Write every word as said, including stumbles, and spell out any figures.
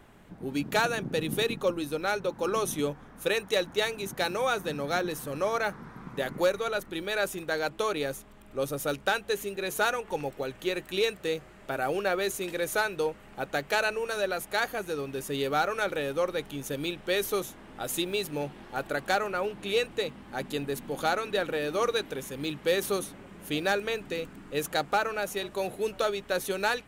ubicada en Periférico Luis Donaldo Colosio, frente al Tianguis Canoas de Nogales, Sonora. De acuerdo a las primeras indagatorias, los asaltantes ingresaron como cualquier cliente para, una vez ingresando, atacaran una de las cajas de donde se llevaron alrededor de quince mil pesos. Asimismo, atracaron a un cliente a quien despojaron de alrededor de trece mil pesos. Finalmente, escaparon hacia el conjunto habitacional